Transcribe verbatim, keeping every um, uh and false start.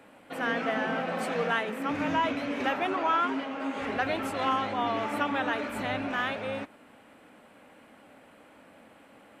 And uh, to like somewhere like eleven one, eleven twelve, or somewhere like ten, nine, eight.